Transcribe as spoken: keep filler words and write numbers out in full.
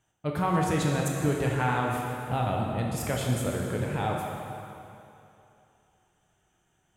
a conversation that's good to have, um, and discussions that are good to have.